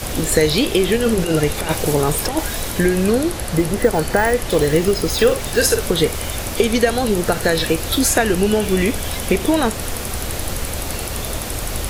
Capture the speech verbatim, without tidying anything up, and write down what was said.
Il s'agit, et je ne vous donnerai pas pour l'instant, le nom des différentes pages sur les réseaux sociaux de ce projet. Évidemment, je vous partagerai tout ça le moment voulu, mais pour l'instant,